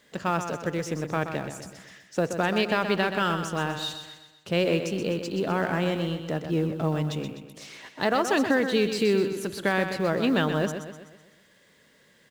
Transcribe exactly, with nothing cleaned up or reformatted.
the cost of producing the podcast. So that's buymeacoffee.com slash K-A-T-H-E-R-I-N-E-W-O-N-G. I'd also encourage you to subscribe to our email list.